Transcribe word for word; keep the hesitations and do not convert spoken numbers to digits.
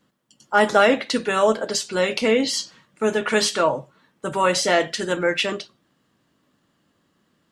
"I'd like to build a display case for the crystal," the boy said to the merchant.